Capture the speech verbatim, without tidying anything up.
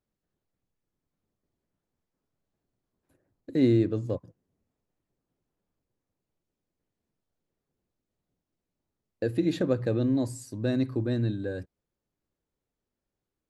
اي بالضبط. في شبكة بالنص بينك وبين ال...